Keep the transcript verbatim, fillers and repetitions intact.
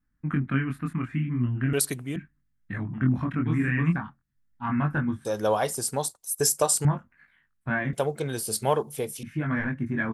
ممكن طريقه استثمر فيه من غير ريسك كبير يعني من غير مخاطره بص كبيره بص يعني. ع- عامة بص لو عايز تستثمر تستثمر فانت ممكن الاستثمار في في فيها مجالات كتير قوي.